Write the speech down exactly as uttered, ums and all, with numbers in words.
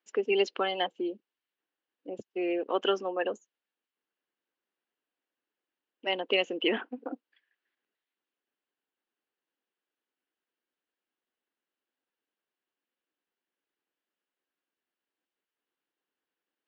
Es que sí les ponen así, este, otros números. Bueno, tiene sentido.